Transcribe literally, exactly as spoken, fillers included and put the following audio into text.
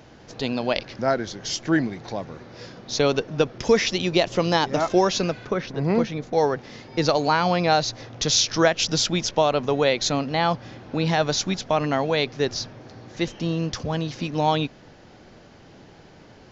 the wake. That is extremely clever. So the, the push that you get from that, yep. the force and the push that's mm-hmm. pushing you forward, is allowing us to stretch the sweet spot of the wake. So now we have a sweet spot in our wake that's fifteen, twenty feet long.